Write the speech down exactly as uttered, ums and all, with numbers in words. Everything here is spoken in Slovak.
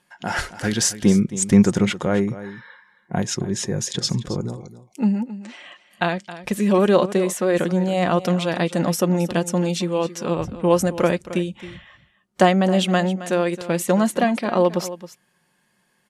A, takže s, tým, s týmto trošku aj, aj súvisí asi, čo som povedal. Uh-huh. A keď si hovoril o tej svojej rodine a o tom, že aj ten osobný pracovný život, rôzne projekty, time management je tvoja silná stránka, alebo